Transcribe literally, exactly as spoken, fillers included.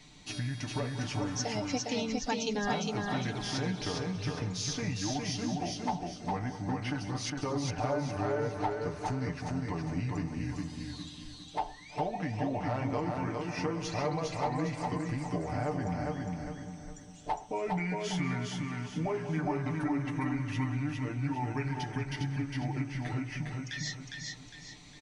fifteen twenty-nine. In the center, you can see your symbol. When it reaches the stone hand there, the village will believe in you. Holding your hand over it shows how much belief the people have in you. I need sleep. Wake me when the village believes in you and you are ready to continue your education.